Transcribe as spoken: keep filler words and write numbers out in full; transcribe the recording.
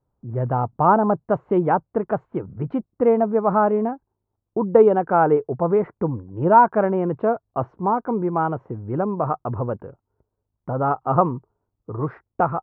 यदा पानमत्तस्य यात्रिकस्य विचित्रेण व्यवहारेण, उड्डयनकाले उपवेष्टुं निराकरणेन च अस्माकं विमानस्य विलम्बः अभवत् तदा अहं रुष्टः